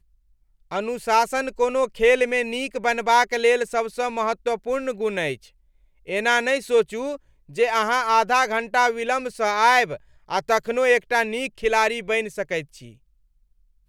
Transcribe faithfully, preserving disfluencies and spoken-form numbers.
अनुशासन कोनो खेलमे नीक बनबाक लेल सबसँ महत्वपूर्ण गुण अछि। एना नहि सोचू जे अहाँ आधा घण्टा विलम्बसँ आयब आ तखनो एकटा नीक खिलाड़ी बनि सकैत छी।